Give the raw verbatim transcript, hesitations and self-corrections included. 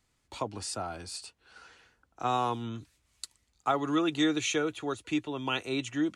publicized. Um, I would really gear the show towards people in my age group,